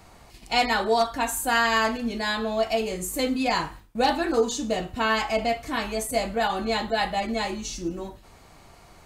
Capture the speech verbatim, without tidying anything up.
ena wokasa ni nyina no eye nsem bi a Reverend Osubempa ebe kan yese bra oni agrada nya issue no